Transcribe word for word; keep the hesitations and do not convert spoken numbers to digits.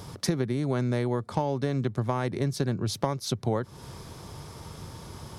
activity when they were called in to provide incident response support.